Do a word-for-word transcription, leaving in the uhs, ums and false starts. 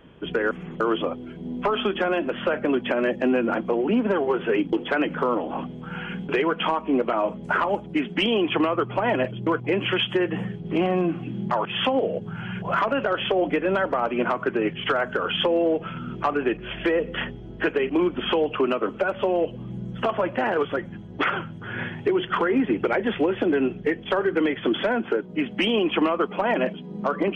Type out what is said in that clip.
there. There was a first lieutenant and a second lieutenant, and then I believe there was a lieutenant colonel. They were talking about how these beings from another planet were interested in our soul. How did our soul get in our body, and how could they extract our soul? How did it fit? Could they move the soul to another vessel? Stuff like that. It was like, it was crazy, but I just listened, and it started to make some sense that these beings from another planet are interested